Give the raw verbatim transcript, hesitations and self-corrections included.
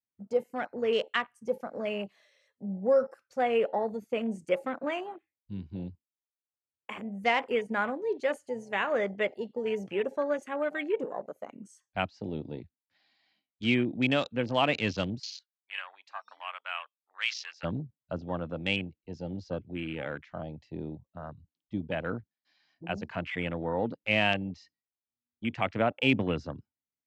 differently, act differently, work, play, all the things differently. Mm-hmm. And that is not only just as valid, but equally as beautiful as however you do all the things. Absolutely. You, we know there's a lot of isms. You know, we talk a lot about racism as one of the main isms that we are trying to um, do better mm-hmm. as a country and a world. And you talked about ableism.